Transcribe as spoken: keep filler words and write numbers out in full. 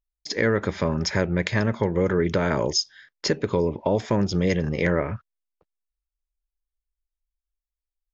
Ericophones had mechanical rotary dials, typical of all phones made in the era.